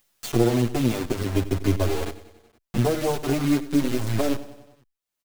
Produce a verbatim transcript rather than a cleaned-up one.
assolutamente niente su B T P Valori. Voglio ridirti gli svantaggio